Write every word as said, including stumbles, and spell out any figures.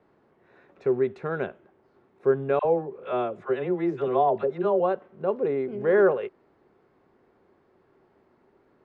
to return it for no, uh, for any reason at all. But you know what? Nobody, mm-hmm. rarely